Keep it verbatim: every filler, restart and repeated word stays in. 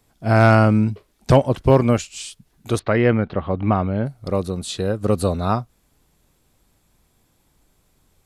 Um, tą odporność dostajemy trochę od mamy, rodząc się, wrodzona.